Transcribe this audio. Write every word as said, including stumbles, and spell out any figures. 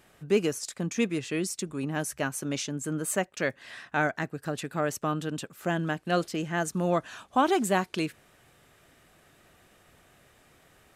biggest contributors to greenhouse gas emissions in the sector. Our agriculture correspondent Fran McNulty has more. What exactly